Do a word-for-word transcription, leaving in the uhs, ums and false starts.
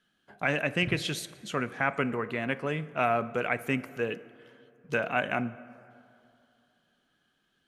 I, I think it's just sort of happened organically, uh, but I think that that I, I'm